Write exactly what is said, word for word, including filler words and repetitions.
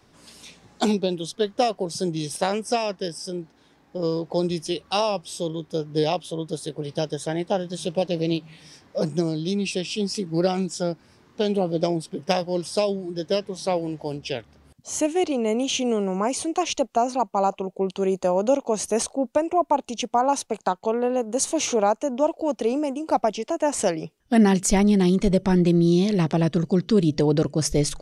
Pentru spectacol sunt distanțate, sunt uh, condiții absolută, de absolută securitate sanitară, deci se poate veni în liniște și în siguranță pentru a vedea un spectacol sau de teatru sau un concert. Severinenii și nu numai sunt așteptați la Palatul Culturii Teodor Costescu pentru a participa la spectacolele desfășurate doar cu o treime din capacitatea sălii. În alți ani, înainte de pandemie, la Palatul Culturii Teodor Costescu